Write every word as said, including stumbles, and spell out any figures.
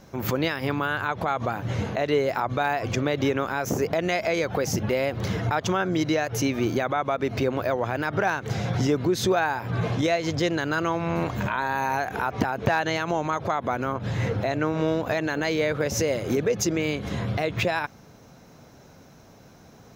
Mfoni ahema akwaba ede aba dwumadi no ase ene eye kweside Atwoma Media T V ya baba be piemu ewo ha na bra yegusu a ye jeje nananom atata na ya ma makwaba no eno mu enana ye hwese ye betimi etwa